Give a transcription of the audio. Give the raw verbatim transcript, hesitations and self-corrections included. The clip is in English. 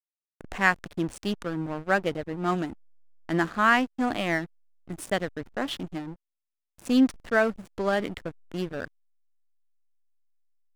The path became steeper and more rugged every moment, and the high hill air, instead of refreshing him, seemed to throw his blood into a fever.